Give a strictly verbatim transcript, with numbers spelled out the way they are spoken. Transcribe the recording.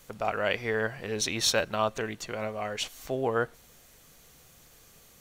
about right here is E S E T N A thirty-two antivirus four.